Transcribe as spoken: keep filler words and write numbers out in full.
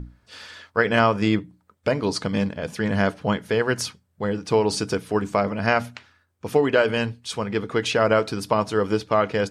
Right now, the Bengals come in at three and a half point favorites, where the total sits at forty-five and a half. Before we dive in, just want to give a quick shout out to the sponsor of this podcast,